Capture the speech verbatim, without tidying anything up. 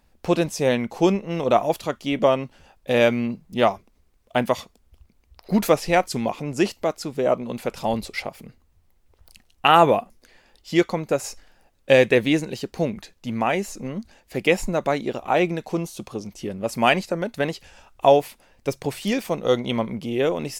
potenziellen Kunden oder Auftraggebern ähm, ja, einfach gut was herzumachen, sichtbar zu werden und Vertrauen zu schaffen. Aber hier kommt das, äh, der wesentliche Punkt. Die meisten vergessen dabei, ihre eigene Kunst zu präsentieren. Was meine ich damit? Wenn ich auf das Profil von irgendjemandem gehe und ich